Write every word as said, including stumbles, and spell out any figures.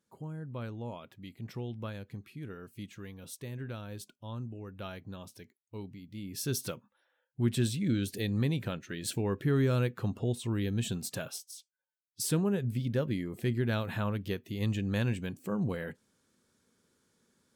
required by law to be controlled by a computer featuring a standardized onboard diagnostic O B D system, which is used in many countries for periodic compulsory emissions tests. Someone at V W figured out how to get the engine management firmware